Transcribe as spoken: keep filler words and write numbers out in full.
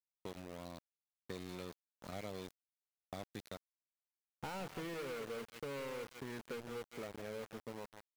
como a, en los árabes, África. Ah, sí, de hecho sí tengo planeado así como